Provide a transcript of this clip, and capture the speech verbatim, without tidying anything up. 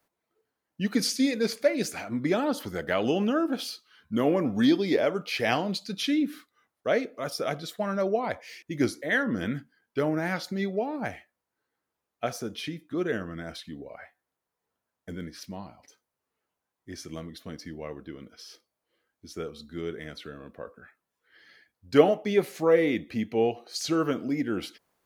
You could see it in his face. I'm going to be honest with you. I got a little nervous. No one really ever challenged the chief, right? I said, I just want to know why. He goes, airmen don't ask me why. I said, Chief, good airmen ask you why. And then he smiled. He said, let me explain to you why we're doing this. He said, that was a good answer, Airman Parker. Don't be afraid, people, servant leaders.